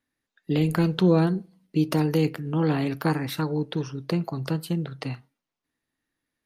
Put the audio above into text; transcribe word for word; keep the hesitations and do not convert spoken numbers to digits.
Lehen kantuan, bi taldeek nola elkar ezagutu zuten kontatzen dute.